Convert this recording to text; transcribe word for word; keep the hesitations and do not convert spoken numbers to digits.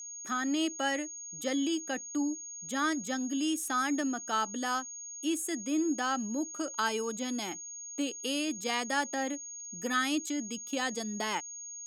थाह्‌नें पर जल्लीकट्टू जां जंगली सांढ मकाबला इस दिन दा मुक्ख आयोजन ऐ ते एह् जैदातर ग्राएं च दिक्खेआ जंदा ऐ।